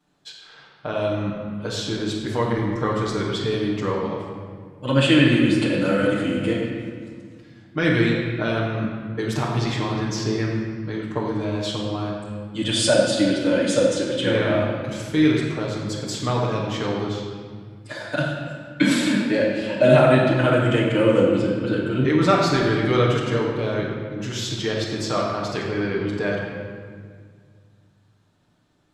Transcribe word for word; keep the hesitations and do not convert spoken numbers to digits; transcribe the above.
Um, as soon as, before getting protest that it was here, he drove off. Well, I'm assuming he was getting there early for your gig. Maybe. Um, it was that busy, Sean, I didn't see him. He was probably there somewhere. You just sensed he was there, you sensed it was Joe. Yeah, I could feel his presence, I could smell the head and shoulders. Yeah, and how did, how did the gig go though? Was it, was it good? It was actually really good. I just joked, uh, just suggested sarcastically that it was dead.